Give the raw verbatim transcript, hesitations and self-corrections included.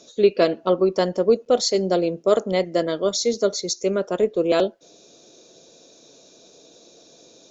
expliquen el vuitanta-vuit per cent de l'import net de negocis del sistema territorial.